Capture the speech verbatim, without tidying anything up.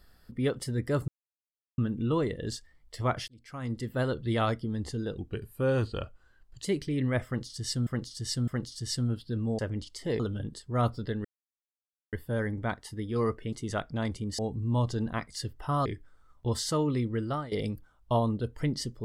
be up to the government lawyers to actually try and develop the argument a little bit further, particularly in reference to some reference to some reference to some of the more seventy-two element, rather than referring back to the European Act nineteen or modern acts of parliament, or solely relying on the principles